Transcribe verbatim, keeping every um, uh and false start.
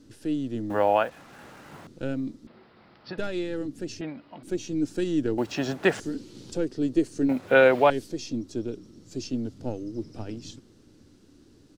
Feed him right. Um, today here I'm fishing, I'm fishing the feeder, which is a different, totally different uh, way of fishing to the fishing the pole with pace.